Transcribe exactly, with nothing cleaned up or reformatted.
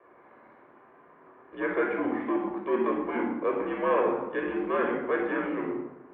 Я хочу, чтобы кто-то был, обнимал, я не знаю, поддерживал.